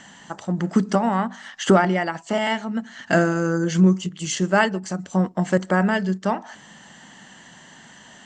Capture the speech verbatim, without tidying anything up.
Ça prend beaucoup de temps, hein. Je dois aller à la ferme, euh, je m'occupe du cheval, donc ça me prend en fait pas mal de temps.